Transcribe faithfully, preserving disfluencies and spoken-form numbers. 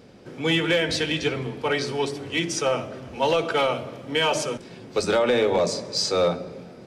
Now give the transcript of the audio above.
Мы являемся лидером по производству яйца, молока, мяса. Поздравляю вас с